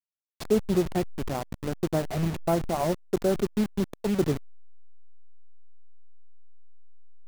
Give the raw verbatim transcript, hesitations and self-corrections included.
zwischen den Eckdaten, wenn Sie bei einem Speicher auf, bedeutet dies nicht unbedingt